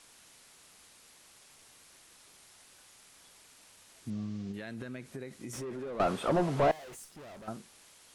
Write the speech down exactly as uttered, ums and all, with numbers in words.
Hmm, yani demek direkt izleyebiliyorlarmış. Ama bu bayağı eski ya. Ben